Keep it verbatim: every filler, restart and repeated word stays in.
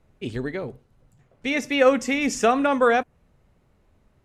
Hey, here we go. B S B O T, some number ep